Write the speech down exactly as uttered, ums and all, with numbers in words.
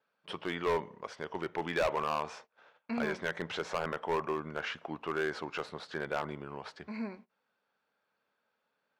co to jídlo vlastně jako vypovídá o nás mm. a je s nějakým přesahem jako do naší kultury, současnosti, nedávné minulosti. Mm.